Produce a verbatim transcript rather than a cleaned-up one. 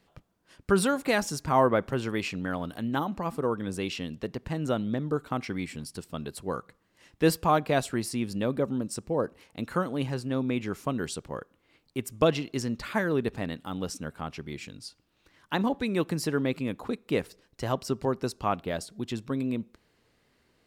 PreserveCast is powered by Preservation Maryland, a nonprofit organization that depends on member contributions to fund its work. This podcast receives no government support and currently has no major funder support. Its budget is entirely dependent on listener contributions. I'm hoping you'll consider making a quick gift to help support this podcast, which is bringing in